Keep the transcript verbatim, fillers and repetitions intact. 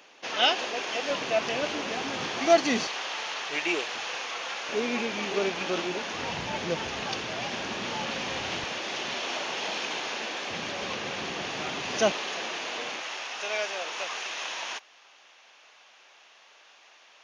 হ্যাঁ কি করছিস? ভিডিও। এই ভিডিও কি করে কি করবি রে? চল চলে গেছে।